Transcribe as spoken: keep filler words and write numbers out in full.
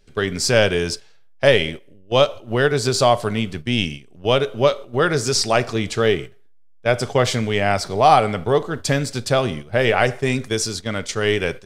Braden said is, hey, what, where does this offer need to be? What, what, where does this likely trade? That's a question we ask a lot. And the broker tends to tell you, hey, I think this is going to trade at